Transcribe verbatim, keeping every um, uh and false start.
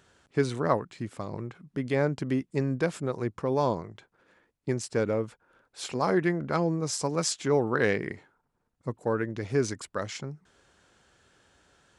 His route, he found, began to be indefinitely prolonged, instead of sliding down the celestial ray, according to his expression.